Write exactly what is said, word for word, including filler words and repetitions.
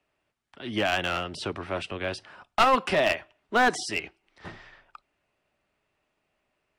Yeah, I know. I'm so professional, guys. Okay, let's see.